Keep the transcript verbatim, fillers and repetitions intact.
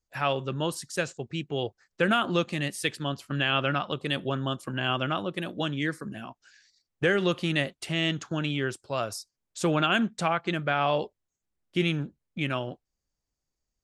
how the most successful people, they're not looking at six months from now. They're not looking at one month from now. They're not looking at one year from now. They're looking at ten, twenty years plus. So when I'm talking about getting, you know,